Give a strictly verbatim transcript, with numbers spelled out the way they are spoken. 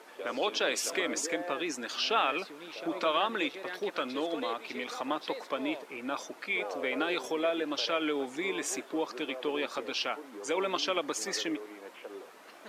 למרות שההסכם, הסכם פריז, נכשל, הוא תרם להתפתחות הנורמה כי מלחמה תוקפנית אינה חוקית ואינה יכולה למשל להוביל לסיפוח טריטוריה חדשה. זהו למשל הבסיס ש...